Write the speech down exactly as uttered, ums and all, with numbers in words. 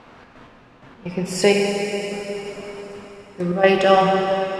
You can see the radar